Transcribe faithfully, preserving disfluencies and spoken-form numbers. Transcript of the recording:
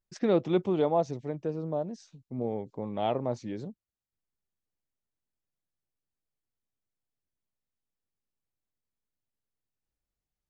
Es que nosotros le podríamos hacer frente a esos manes, como con armas y eso.